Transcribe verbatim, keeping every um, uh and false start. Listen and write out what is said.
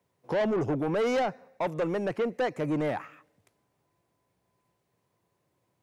قاموا الهجوميه افضل منك انت كجناح.